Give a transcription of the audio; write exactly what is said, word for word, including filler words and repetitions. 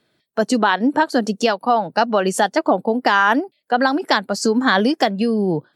ปัจจุบันภาคส่วนที่เกี่ยวข้องกับบริษัทเจ้าของโครงการกำลังมีการประชุมหารือกันอยู่